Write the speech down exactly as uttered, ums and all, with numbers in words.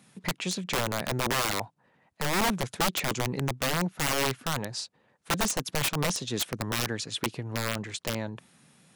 pictures of Jonah and the whale, and one of the three children in the burning fiery furnace, for this had special messages for the martyrs, as we can well understand.